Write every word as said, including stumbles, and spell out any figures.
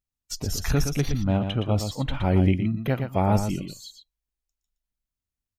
des christlichen Märtyrers und Heiligen Gervasius.